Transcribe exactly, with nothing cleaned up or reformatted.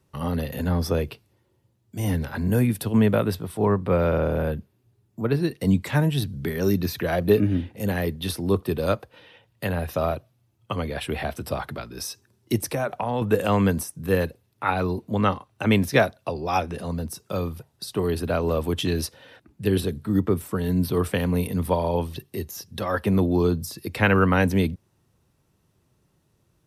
on it. And I was like, man, I know you've told me about this before, but what is it? And you kind of just barely described it. Mm-hmm. And I just looked it up and I thought, oh my gosh, we have to talk about this. It's got all the elements that I, well, not, I mean, it's got a lot of the elements of stories that I love, which is there's a group of friends or family involved. It's dark in the woods. It kind of reminds me of